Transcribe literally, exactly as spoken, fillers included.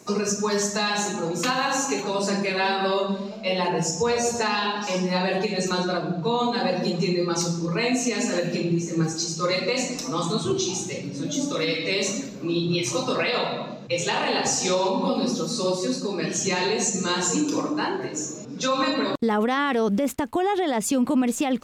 Son respuestas improvisadas, que todos han quedado en la respuesta, en a ver quién es más bravucón, a ver quién tiene más ocurrencias, a ver quién dice más chistoretes. No, no es un chiste, no son chistoretes, ni, ni es cotorreo. Es la relación con nuestros socios comerciales más importantes. Yo me pregunto. Laura Aro destacó la relación comercial